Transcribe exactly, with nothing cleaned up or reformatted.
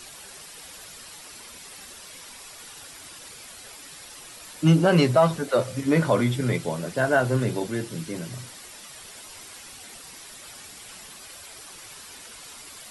你那你当时的没考虑去美国呢？加拿大跟美国不是挺近的吗？